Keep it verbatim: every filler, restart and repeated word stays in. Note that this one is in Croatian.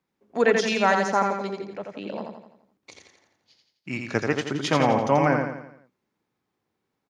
uređivanja samog LinkedIn profila. I kad već pričamo o tome,